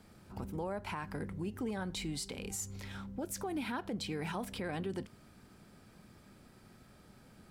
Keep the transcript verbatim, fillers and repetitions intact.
With Laura Packard, weekly on Tuesdays. What's going to happen to your healthcare under the